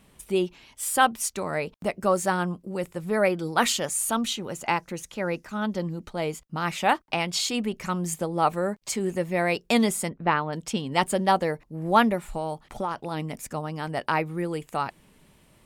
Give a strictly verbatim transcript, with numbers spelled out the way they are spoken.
The sub-story that goes on with the very luscious, sumptuous actress Carrie Condon, who plays Masha, and she becomes the lover to the very innocent Valentine. That's another wonderful plot line that's going on that I really thought